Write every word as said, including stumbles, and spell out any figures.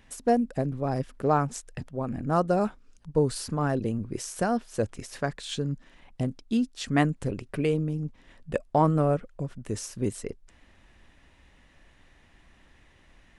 Husband and wife glanced at one another, both smiling with self-satisfaction and each mentally claiming the honor of this visit.